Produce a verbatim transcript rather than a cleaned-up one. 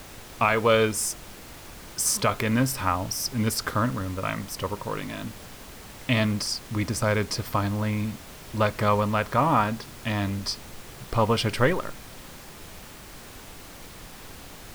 I was stuck in this house, in this current room that I'm still recording in. And we decided to finally let go and let God and publish a trailer.